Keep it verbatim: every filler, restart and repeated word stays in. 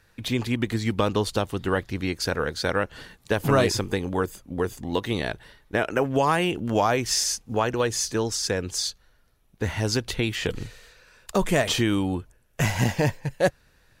A T and T, because you bundle stuff with DirecTV, et cetera, et cetera. Definitely right. something worth worth looking at. Now, now, why why why do I still sense the hesitation? Okay. To